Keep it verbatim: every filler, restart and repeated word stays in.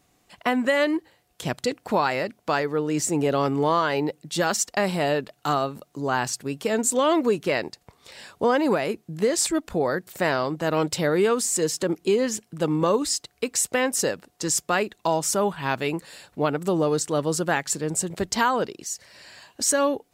and then kept it quiet by releasing it online just ahead of last weekend's long weekend. Well, anyway, this report found that Ontario's system is the most expensive, despite also having one of the lowest levels of accidents and fatalities. So